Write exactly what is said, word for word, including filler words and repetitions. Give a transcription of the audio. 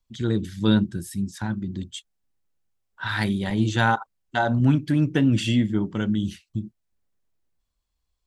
que levanta, assim, sabe? Do tipo, ai, aí já tá muito intangível pra mim.